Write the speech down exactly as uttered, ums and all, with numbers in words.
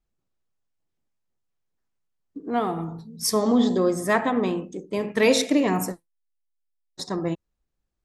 Não, somos dois, exatamente. Tenho três crianças também.